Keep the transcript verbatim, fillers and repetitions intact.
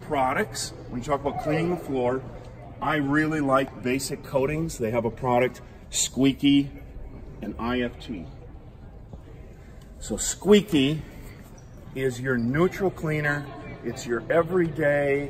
Products, when you talk about cleaning the floor, I really like Basic Coatings. They have a product, Squeaky and I F T. So Squeaky is your neutral cleaner. It's your everyday